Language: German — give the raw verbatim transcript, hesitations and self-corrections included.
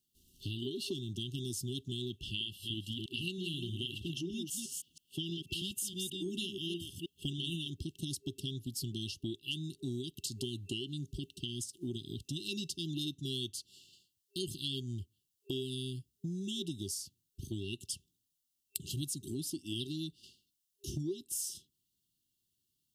Hallöchen und danke an das Nerdmail-Paar für die Einladung. Ich bin Jules von Pizmeet oder auch von mehreren Podcasts bekannt, wie zum Beispiel Unwrapped, der Gaming-Podcast, oder auch die Anytime Late Night. Auch ein äh, nerdiges Projekt. Ich habe jetzt die große Ehre, kurz